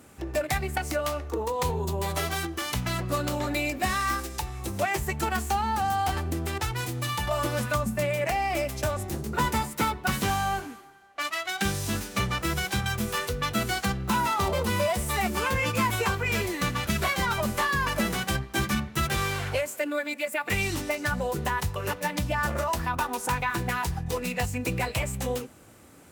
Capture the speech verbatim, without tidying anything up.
de organización, oh, con unidad, fuerza y corazón, por nuestros derechos, vamos con pasión. Oh, ese nueve y diez de abril, ven a votar. Este nueve y diez de abril, ven a votar. Con la planilla roja vamos a ganar. Unidad sindical es cool.